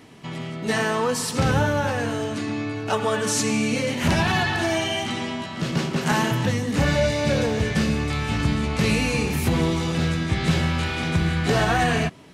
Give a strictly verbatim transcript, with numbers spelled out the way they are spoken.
Now a smile, I wanna see it happen. I've been hurt before. Like